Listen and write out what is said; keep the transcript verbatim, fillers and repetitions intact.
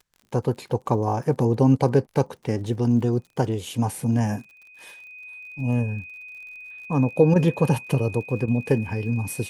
た時とかは、やっぱうどん食べたくて自分で売ったりしますね。ええ。あの、小麦粉だったらどこでも手に入ります